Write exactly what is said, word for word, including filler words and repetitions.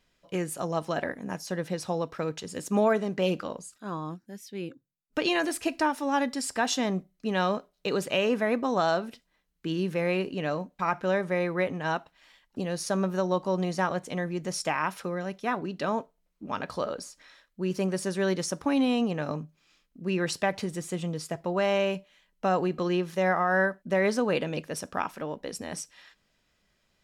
is a love letter. And that's sort of his whole approach is it's more than bagels. Oh, that's sweet. But, you know, this kicked off a lot of discussion. You know, it was A, very beloved, B, very, you know, popular, very written up. You know, some of the local news outlets interviewed the staff who were like, yeah, we don't want to close. We think this is really disappointing. You know, we respect his decision to step away, but we believe there are there is a way to make this a profitable business.